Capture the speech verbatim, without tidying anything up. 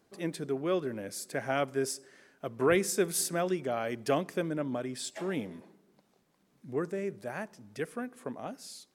into the wilderness to have this abrasive, smelly guy dunk them in a muddy stream. Were they that different from us?